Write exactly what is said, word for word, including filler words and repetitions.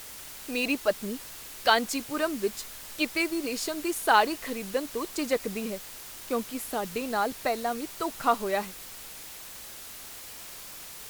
ਮੇਰੀ ਪਤਨੀ ਕਾਂਚੀਪੁਰਮ ਵਿੱਚ ਕਿਤੇ ਵੀ ਰੇਸ਼ਮ ਦੀ ਸਾੜ੍ਹੀ ਖ਼ਰੀਦਣ ਤੋਂ ਝਿਜਕਦੀ ਹੈ ਕਿਉਂਕਿ ਸਾਡੇ ਨਾਲ ਪਹਿਲਾਂ ਵੀ ਧੋਖਾ ਹੋਇਆ ਹੈ।